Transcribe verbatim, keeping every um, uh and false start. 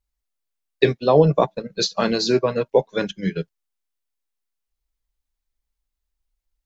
Im blauen Wappen ist eine silberne Bockwindmühle.